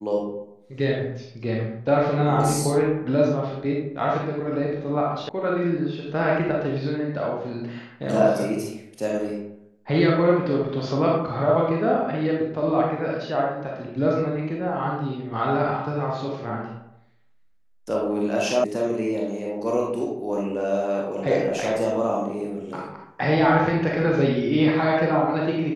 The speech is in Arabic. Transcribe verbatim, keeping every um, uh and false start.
الله. جامد جامد. تعرف ان انا عندي بس. كوره بلازما في البيت؟ عارف انت الكوره اللي هي بتطلع أشعة؟ الكوره دي اللي شفتها اكيد على التلفزيون انت او في ال... أو لا، في... تيجي تيجي بتعمل ايه؟ هي كوره بت... بتوصلها بكهرباء كده، هي بتطلع كده الاشعه دي بتاعت البلازما دي كده، عندي معلقه حاططها على السفره عندي. طب والأشعة بتعمل ايه؟ يعني هي مجرد ضوء ولا ولا هي الأشعة دي عبارة عن ايه ولا ايه؟ هي عارف انت كده زي ايه، حاجه كده عماله تجري